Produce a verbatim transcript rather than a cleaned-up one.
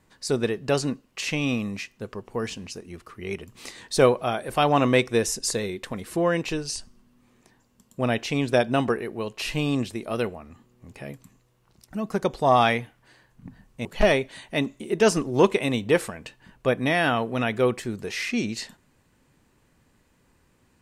so that it doesn't change the proportions that you've created. So uh, if I want to make this, say, twenty-four inches, when I change that number, it will change the other one, okay? And I'll click Apply, okay, and it doesn't look any different, but now when I go to the sheet,